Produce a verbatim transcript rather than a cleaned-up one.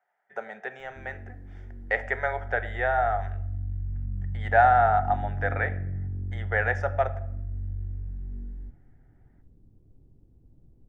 también tenía en mente es que me gustaría ir a, a Monterrey y ver esa parte